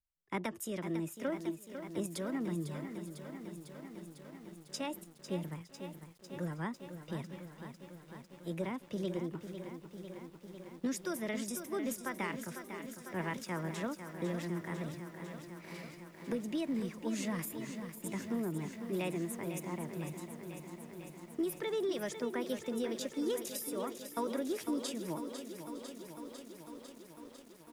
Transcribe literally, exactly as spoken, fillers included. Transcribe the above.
Адаптированные строки из Джона Бадьяна. Часть первая. Глава первая. Игра в пилигримов. «Ну что за Рождество без подарков?» — проворчала Джо, лежа на ковре. «Быть бедной ужасно», — вздохнула Мэр, глядя на свое старое платье. «Несправедливо, что у каких-то девочек есть все, а у других ничего».